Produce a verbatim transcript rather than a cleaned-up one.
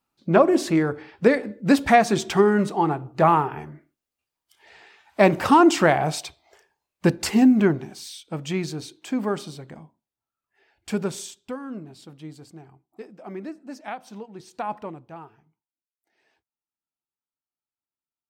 Notice here, there, this passage turns on a dime and contrast the tenderness of Jesus two verses ago to the sternness of Jesus now. I mean, this, this absolutely stopped on a dime.